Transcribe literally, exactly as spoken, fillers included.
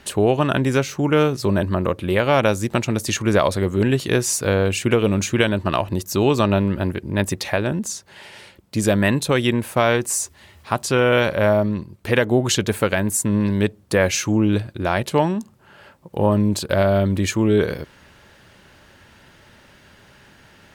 Tutoren an dieser Schule, so nennt man dort Lehrer. Da sieht man schon, dass die Schule sehr außergewöhnlich ist. Äh, Schülerinnen und Schüler nennt man auch nicht so, sondern man nennt sie Talents. Dieser Mentor jedenfalls hatte ähm, pädagogische Differenzen mit der Schulleitung und ähm, die Schul